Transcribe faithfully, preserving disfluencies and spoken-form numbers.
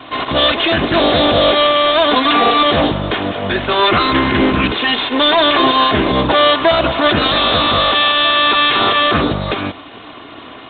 خاک تو بذارم رو چشمام باور کنم